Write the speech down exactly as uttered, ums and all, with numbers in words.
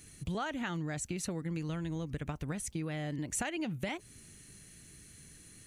Bloodhound Rescue. So we're going to be learning a little bit about the rescue and an exciting event